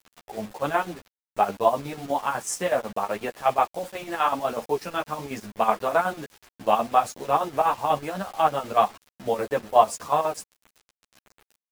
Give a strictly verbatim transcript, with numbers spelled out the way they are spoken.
گم کنند و گامی مؤثر برای توقف این اعمال خشونت‌آمیز بردارند و مسئولان و حامیان آنان را مورد بازخواست